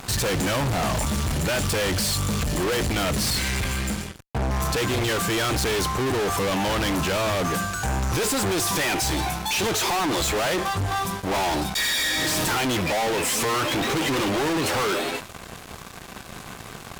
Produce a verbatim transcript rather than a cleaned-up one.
Take know-how. That takes grape nuts. Taking your fiance's poodle for a morning jog. This is Miss Fancy. She looks harmless, right? Wrong. This tiny ball of fur can put you in a world of hurt.